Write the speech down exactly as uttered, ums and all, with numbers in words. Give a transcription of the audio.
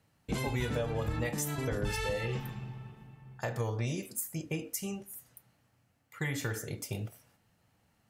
It will be available next Thursday. I believe it's the eighteenth. Pretty sure it's the eighteenth.